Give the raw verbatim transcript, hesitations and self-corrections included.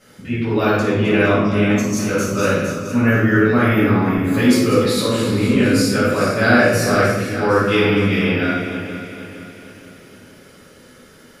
people like to get out and dance and stuff, but whenever you're playing on Facebook, social media, and stuff like that, it's like, or giving a